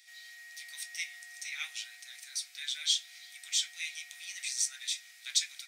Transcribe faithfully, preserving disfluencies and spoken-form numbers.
tylko w tym, w tej aurze, tak jak teraz uderzasz, nie potrzebuję, nie powinienem się zastanawiać, dlaczego to